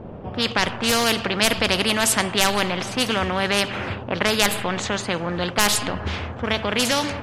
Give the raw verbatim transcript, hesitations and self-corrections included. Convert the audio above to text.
Aquí partió el primer peregrino a Santiago en el siglo noveno, el rey Alfonso segundo el Casto. Su recorrido